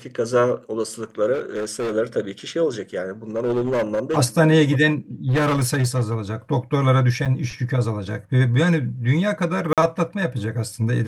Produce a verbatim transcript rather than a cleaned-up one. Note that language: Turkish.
ki kaza olasılıkları e, sayıları tabii ki şey olacak yani. Bunlar olumlu anlamda. Hastaneye giden yaralı sayısı azalacak. Doktorlara düşen iş yükü azalacak. Ve yani dünya kadar rahatlatma yapacak aslında.